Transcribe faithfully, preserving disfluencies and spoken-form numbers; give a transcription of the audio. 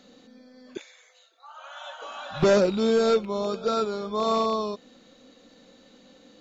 پهلوی مادر ما